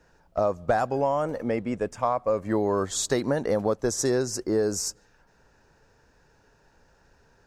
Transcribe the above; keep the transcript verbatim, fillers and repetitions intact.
of Babylon may be the top of your statement, and what this is is